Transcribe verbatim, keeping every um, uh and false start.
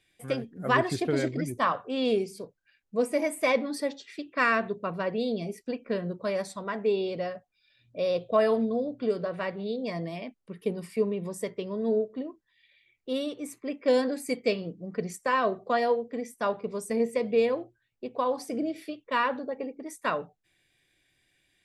Tem a vários tipos de cristal. Isso. Você recebe um certificado com a varinha explicando qual é a sua madeira, é, qual é o núcleo da varinha, né? Porque no filme você tem o núcleo, e explicando se tem um cristal, qual é o cristal que você recebeu e qual o significado daquele cristal.